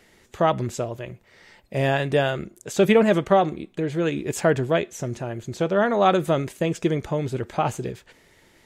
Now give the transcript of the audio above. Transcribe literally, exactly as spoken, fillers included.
problem solving. And um, so if you don't have a problem, there's really, it's hard to write sometimes. And so there aren't a lot of um, Thanksgiving poems that are positive.